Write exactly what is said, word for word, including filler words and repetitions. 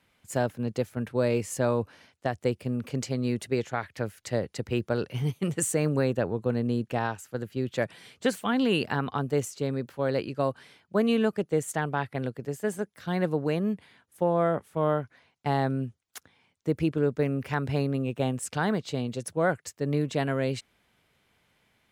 itself in a different way so that they can continue to be attractive to, to people in, in the same way that we're going to need gas for the future. Just finally um, on this, Jamie, before I let you go, when you look at this, stand back and look at this, this is a kind of a win for for um, the people who've been campaigning against climate change. It's worked. The new generation